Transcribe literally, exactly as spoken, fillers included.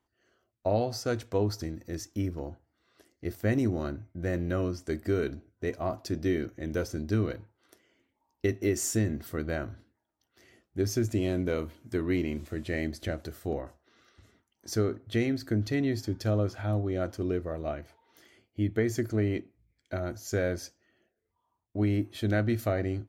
All such boasting is evil. If anyone then knows the good they ought to do and doesn't do it, it is sin for them. This is the end of the reading for James chapter four. So James continues to tell us how we ought to live our life. He basically uh, says we should not be fighting